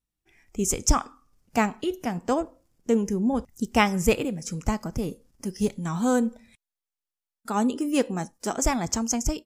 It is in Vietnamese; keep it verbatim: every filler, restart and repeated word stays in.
thì sẽ chọn càng ít càng tốt. Từng thứ một thì càng dễ để mà chúng ta có thể thực hiện nó hơn. Có những cái việc mà rõ ràng là trong danh sách